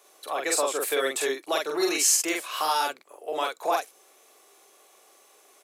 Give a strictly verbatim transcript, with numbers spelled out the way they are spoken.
I guess I was referring to like the really stiff, hard, almost quite